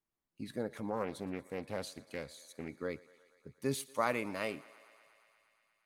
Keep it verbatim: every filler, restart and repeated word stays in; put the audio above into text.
He's going to come on. He's going to be a fantastic guest. It's going to be great. But this Friday night,